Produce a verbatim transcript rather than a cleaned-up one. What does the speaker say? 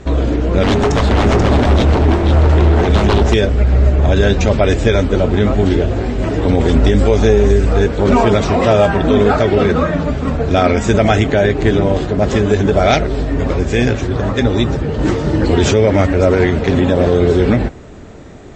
Andalucía haya hecho aparecer ante la opinión pública como que en tiempos de, de población asustada por todo lo que está ocurriendo, la receta mágica es que los que más tienen dejen de pagar, me parece absolutamente inaudito. Por eso vamos a esperar a ver en qué línea va el gobierno.